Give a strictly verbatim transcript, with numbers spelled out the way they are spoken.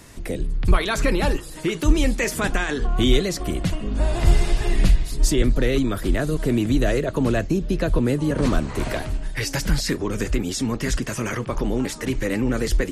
Bailas genial. Y tú mientes fatal. Y él es Kit. Siempre he imaginado que mi vida era como la típica comedia romántica. ¿Estás tan seguro de ti mismo? Te has quitado la ropa como un stripper en una despedida.